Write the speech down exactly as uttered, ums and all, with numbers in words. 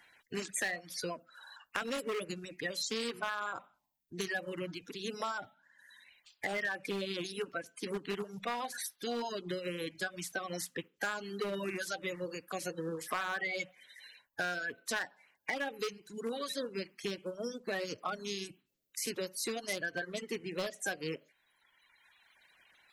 nel senso, a me quello che mi piaceva del lavoro di prima era che io partivo per un posto dove già mi stavano aspettando, io sapevo che cosa dovevo fare, eh, cioè era avventuroso perché comunque ogni situazione era talmente diversa che